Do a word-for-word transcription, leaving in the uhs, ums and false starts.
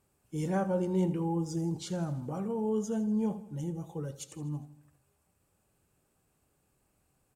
Era abalina endowooza enkyamu balowooza nnyo naye bakola kitono.